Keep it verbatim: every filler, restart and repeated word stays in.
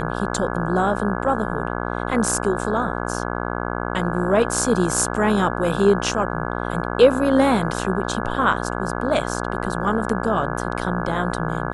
He taught them love and brotherhood and skillful arts. And great cities sprang up where he had trodden, and every land through which he passed was blessed because one of the gods had come down to men.